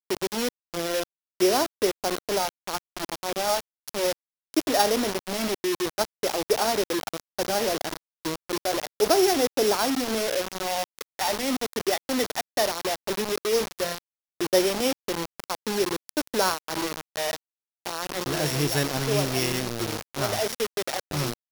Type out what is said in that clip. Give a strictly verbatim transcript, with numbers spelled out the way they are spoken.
دراسة طلعت عن مهارات كيف الإعلام اللبناني بيغطي أو بيقارب القضايا الأمنية، وبينت العينة إنه الإعلام بيعتمد أكثر على خليني أقول البيانات الصحفية اللي بتطلع عن عن الأجهزة الأمنية والأجهزة الأمنية